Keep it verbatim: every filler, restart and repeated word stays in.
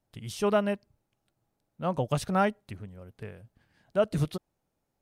一緒だね、なんかおかしくないっていうふうに言われて、だって普通